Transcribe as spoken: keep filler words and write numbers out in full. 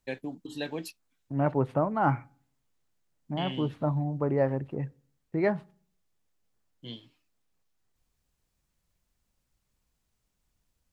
क्या तू पूछ ले कुछ। मैं पूछता हूँ ना। मैं हम्म। पूछता हूँ बढ़िया करके, ठीक है। हम्म।